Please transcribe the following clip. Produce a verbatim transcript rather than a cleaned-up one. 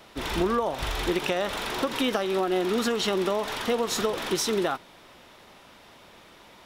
물로 이렇게 흡기다기관의 누설 시험도 해볼 수도 있습니다.